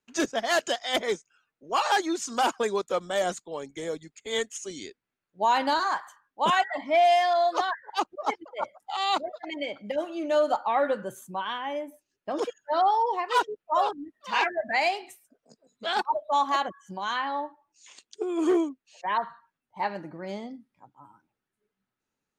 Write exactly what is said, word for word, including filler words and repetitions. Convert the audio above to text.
just had to ask, why are you smiling with a mask on, Gail? You can't see it. Why not? Why the hell not? Wait a minute. Wait a minute. Don't you know the art of the smize? Don't you know? Haven't you followed Tyra Banks? Taught us all how to smile without having the grin. Come on.